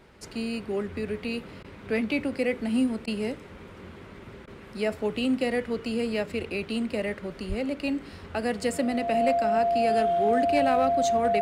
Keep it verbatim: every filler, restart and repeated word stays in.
इसकी gold purity बाईस carat नहीं होती है, या चौदह कैरेट होती है या फिर अठारह कैरेट होती है। लेकिन अगर जैसे मैंने पहले कहा कि अगर गोल्ड के अलावा कुछ और